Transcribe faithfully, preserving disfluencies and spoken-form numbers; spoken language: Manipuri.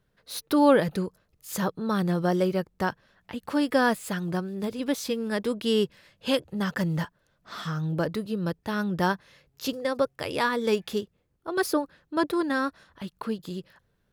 ꯁ꯭ꯇꯣꯔ ꯑꯗꯨ ꯆꯞ ꯃꯥꯟꯅꯕ ꯂꯩꯔꯛꯇ ꯑꯩꯈꯣꯏꯒ ꯆꯥꯡꯗꯝꯅꯔꯤꯕꯁꯤꯡ ꯑꯗꯨꯒꯤ ꯍꯦꯛ ꯅꯥꯀꯟꯗ ꯍꯥꯡꯕ ꯑꯗꯨꯒꯤ ꯃꯇꯥꯡꯗ ꯆꯤꯡꯅꯕ ꯀꯌꯥ ꯂꯩꯈꯤ, ꯑꯃꯁꯨꯡ ꯃꯗꯨꯅ ꯑꯩꯈꯣꯏꯒꯤ